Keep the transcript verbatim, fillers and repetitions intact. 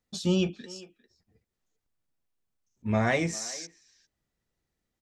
simples, mas